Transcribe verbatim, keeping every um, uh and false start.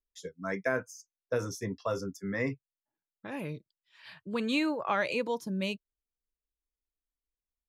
Like that's doesn't seem pleasant to me. Right. When you are able to make